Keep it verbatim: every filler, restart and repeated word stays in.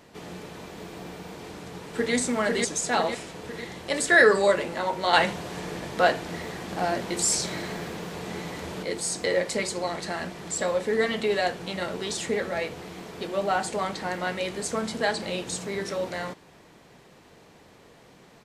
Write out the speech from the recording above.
producing one of these yourself, and it's very rewarding, I won't lie, but uh, it's it's it takes a long time. So if you're going to do that, you know, at least treat it right. It will last a long time. I made this one in two thousand eight, it's three years old now.